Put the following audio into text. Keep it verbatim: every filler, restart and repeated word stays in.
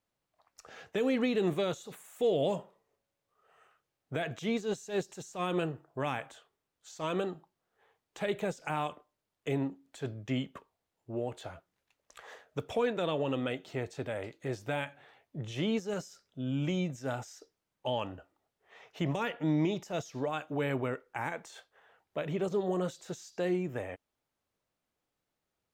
Then we read in verse four that Jesus says to Simon, right, Simon, take us out into deep water. The point that I want to make here today is that Jesus leads us on. He might meet us right where we're at, but he doesn't want us to stay there.